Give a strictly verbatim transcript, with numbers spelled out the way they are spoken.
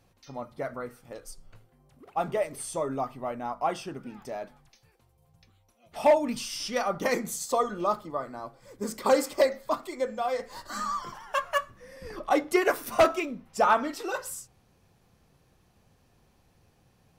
Come on, get Wraith hits. I'm getting so lucky right now. I should have been dead. Holy shit, I'm getting so lucky right now. This guy's getting fucking annihilated. I did a fucking damageless?